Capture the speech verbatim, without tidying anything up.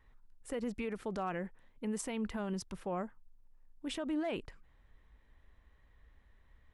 said his beautiful daughter, in the same tone as before. "We shall be late."